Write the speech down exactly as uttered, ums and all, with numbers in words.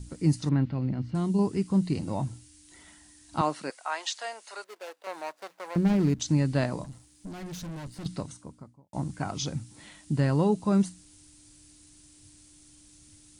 instrumentalni ansambl i Continuo. Alfred Einstein tvrdi da je to Mozartovo najličnije delo, najviše mozartovsko, kako on kaže, delo u kojem